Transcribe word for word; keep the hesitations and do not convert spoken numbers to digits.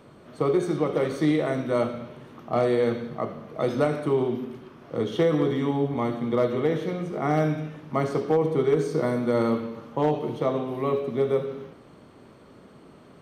So this is what I see, and uh, I, uh, I'd like to uh, share with you my congratulations and my support to this, and uh, hope, inshallah, we will work together